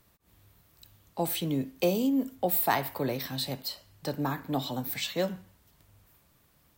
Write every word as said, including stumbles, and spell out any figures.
Of je nu één of vijf collega's hebt, dat maakt nogal een verschil.